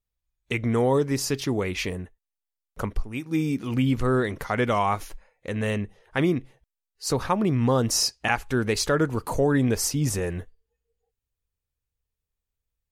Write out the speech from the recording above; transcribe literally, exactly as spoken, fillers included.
ignore the situation, completely leave her and cut it off. And then, I mean, so how many months after they started recording the season